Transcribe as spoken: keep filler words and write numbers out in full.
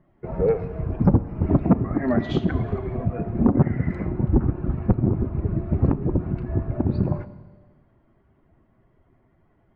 Here might just go up a little bit.